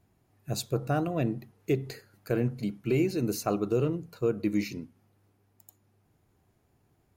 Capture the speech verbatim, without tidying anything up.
Espartano and it currently plays in the Salvadoran Third Division.